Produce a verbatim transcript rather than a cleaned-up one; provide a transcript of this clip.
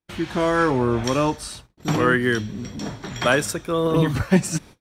your car, or what else? Or your bicycle. Your bicycle.